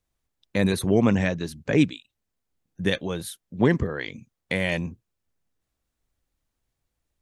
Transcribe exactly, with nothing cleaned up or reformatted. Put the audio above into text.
and this woman had this baby that was whimpering, and